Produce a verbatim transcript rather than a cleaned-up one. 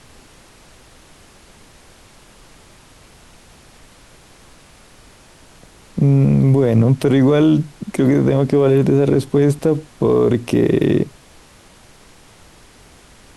Mm, bueno, pero igual creo que tengo que valer de esa respuesta porque